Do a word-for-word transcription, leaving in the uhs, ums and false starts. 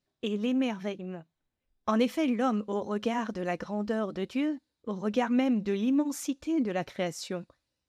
et l'émerveillement. En effet, l'homme, au regard de la grandeur de Dieu, au regard même de l'immensité de la création,